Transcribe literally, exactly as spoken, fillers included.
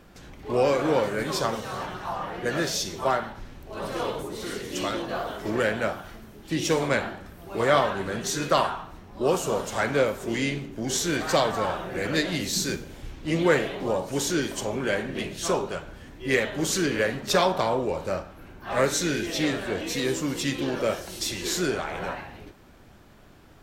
我若人想人的喜欢，传仆人了。弟兄们，我要你们知道，我所传的福音不是照着人的意思，因为我不是从人领受的，也不是人教导我的，而是借着耶稣基督的启示来的。